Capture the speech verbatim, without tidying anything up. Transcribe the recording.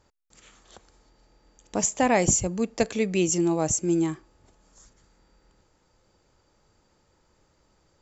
постарайся будь так любезен у вас меня